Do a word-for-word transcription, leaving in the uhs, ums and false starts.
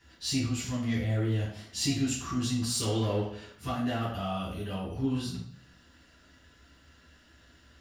See who's from your area. See who's cruising solo. Find out, uh, you know, who's